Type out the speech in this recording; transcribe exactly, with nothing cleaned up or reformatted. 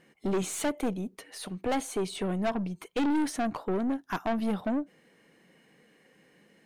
Les satellites sont placés sur une orbite héliosynchrone à environ